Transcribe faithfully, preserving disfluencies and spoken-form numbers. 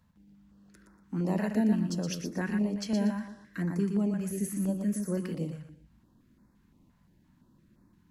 Ondarratan Intxaustitarren etxea, Antiguan bizi zineten zuek ere.